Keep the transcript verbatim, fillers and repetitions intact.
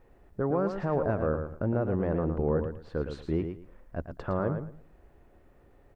There was, however, another man on board, so to speak, at the time.